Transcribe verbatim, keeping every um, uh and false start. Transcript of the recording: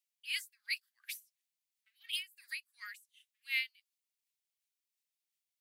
is the recourse? What is the recourse when